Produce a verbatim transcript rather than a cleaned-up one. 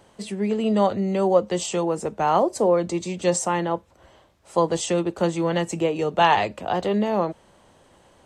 really not know what the show was about, or did you just sign up for the show because you wanted to get your bag? I don't know.